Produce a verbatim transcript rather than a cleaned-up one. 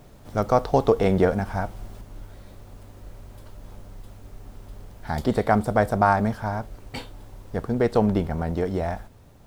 แล้วก็โทษตัวเองเยอะนะครับหากิจกรรมสบายๆไหมครับอย่าเพิ่งไปจมดิ่งกับมันเยอะแยะ